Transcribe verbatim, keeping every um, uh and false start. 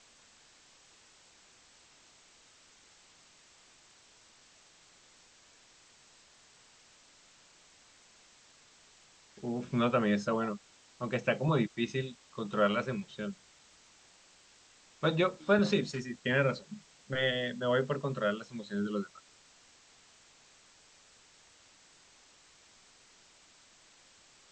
Uf, no, también está bueno. Aunque está como difícil controlar las emociones. Pues yo, bueno, sí, sí, sí, tienes razón. Me, me voy por controlar las emociones de los demás.